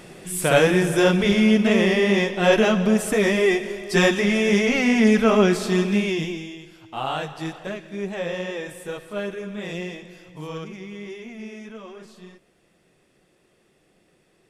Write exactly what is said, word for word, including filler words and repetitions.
सरजमीने अरब से चली रोशनी, आज तक है सफर में वही रोशनी।